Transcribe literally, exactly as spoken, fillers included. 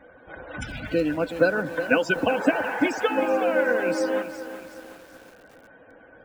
Getting much better. Nelson pops out. He scores!